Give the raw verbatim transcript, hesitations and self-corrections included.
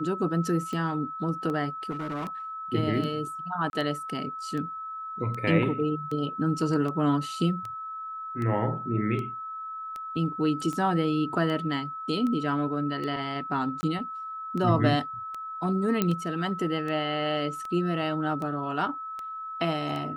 Un gioco penso che sia molto vecchio però, Mhm. che si chiama Telesketch, Ok, in cui, non so se lo conosci, no, dimmi. in cui ci sono dei quadernetti, diciamo con delle pagine, Mhm. dove ognuno inizialmente deve scrivere una parola e